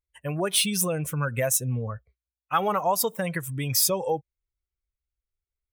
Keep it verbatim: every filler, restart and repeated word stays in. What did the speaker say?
and what she's learned from her guests and more. I want to also thank her for being so open